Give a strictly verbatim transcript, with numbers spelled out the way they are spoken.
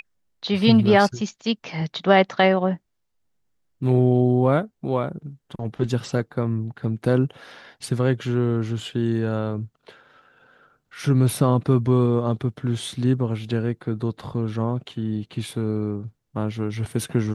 Tu vis une vie Merci. artistique, tu dois être très heureux. Ouais, ouais, on peut dire ça comme, comme tel. C'est vrai que je, je suis, euh, je me sens un peu, be- un peu plus libre, je dirais, que d'autres gens qui, qui se, ben, je, je fais ce que je